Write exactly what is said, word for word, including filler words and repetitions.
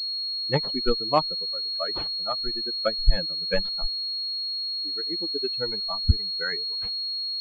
Next, we built a mock-up of our device and operated it by hand on the benchtop. We were able to determine operating variables.